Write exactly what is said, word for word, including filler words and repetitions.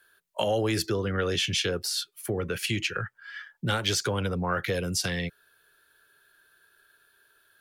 always building relationships for the future, not just going to the market and saying,